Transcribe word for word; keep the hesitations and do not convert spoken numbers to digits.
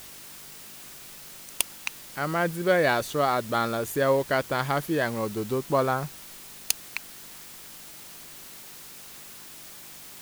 Ame di be yeasrɔ̃ agbalẽ siawo katã hafi yeaŋlɔ dodokpɔ la.